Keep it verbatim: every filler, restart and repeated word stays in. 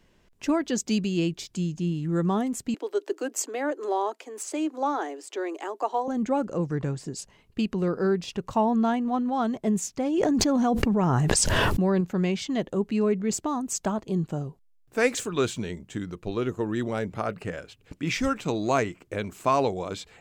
Georgia's D B H D D reminds people that the Good Samaritan law can save lives during alcohol and drug overdoses. People are urged to call nine one one and stay until help arrives. More information at opioid response dot info. Thanks for listening to the Political Rewind podcast. Be sure to like and follow us